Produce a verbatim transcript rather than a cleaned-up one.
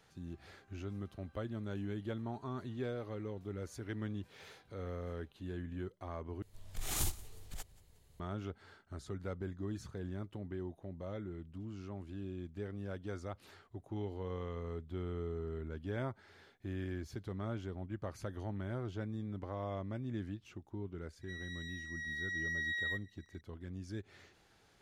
Si je ne me trompe pas, il y en a eu également un hier lors de la cérémonie euh, qui a eu lieu à Bruxelles. Un soldat belgo-israélien tombé au combat le douze janvier dernier à Gaza au cours euh, de la guerre. Et cet hommage est rendu par sa grand-mère, Janine Bra-Manilevich, au cours de la cérémonie, je vous le disais, de Yom HaZikaron qui était organisée